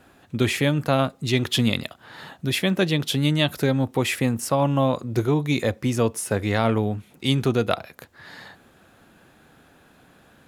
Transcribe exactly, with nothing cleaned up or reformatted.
do Święta Dziękczynienia. Do Święta Dziękczynienia, któremu poświęcono drugi epizod serialu Into the Dark.